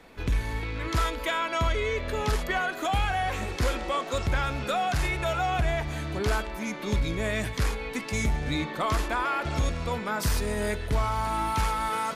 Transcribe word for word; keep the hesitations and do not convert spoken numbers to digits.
Mi mancano i colpi al cuore, quel poco tanto di dolore, quell'attitudine di chi ricorda tutto ma se qua